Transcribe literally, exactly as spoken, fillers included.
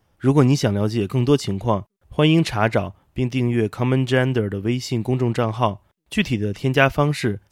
如果你想了解更多情况，欢迎查找并订阅 Common Gender 的微信公众账号，具体的添加方式